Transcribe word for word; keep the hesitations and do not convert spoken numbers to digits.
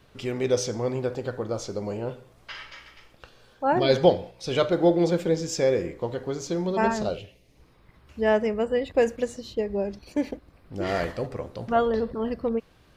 Aqui no meio da semana ainda tem que acordar cedo da manhã. Claro. Mas, bom, você já pegou algumas referências de série aí. Qualquer coisa você me manda ah, mensagem. Já tem bastante coisa pra assistir agora. Ah, então pronto. Então pronto. Valeu pela recomendação.